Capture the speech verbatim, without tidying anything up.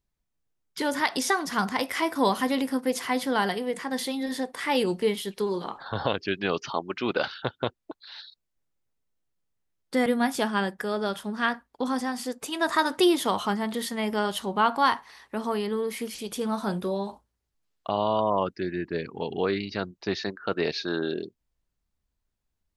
就他一上场，他一开口，他就立刻被猜出来了，因为他的声音真是太有辨识度了。哈哈，就是那种藏不住的。对，就蛮喜欢他的歌的。从他，我好像是听的他的第一首，好像就是那个《丑八怪》，然后也陆陆续续听了很多。哦，对对对，我我印象最深刻的也是